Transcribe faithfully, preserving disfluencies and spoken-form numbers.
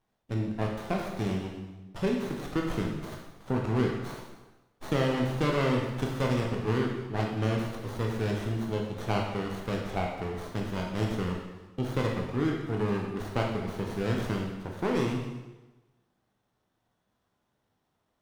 and are testing paid subscriptions for groups. So instead of just setting up a group, like most associations, local chapters, state chapters, things of that nature, we'll set up a group for the respective association for free,